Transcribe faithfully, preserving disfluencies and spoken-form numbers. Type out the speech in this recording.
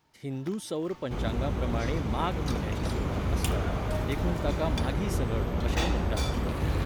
हिंदू सौर पंचांगाप्रमाणें माघ म्हयन्याची सुरवात आसता, देखून ताका 'माघी संगंड' अशेंय म्हण्टात.